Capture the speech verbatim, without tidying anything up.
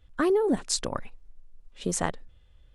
I know that story, she said.